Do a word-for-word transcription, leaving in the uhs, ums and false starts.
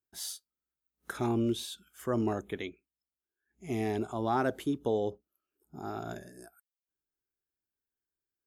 comes from marketing. And a lot of people uh,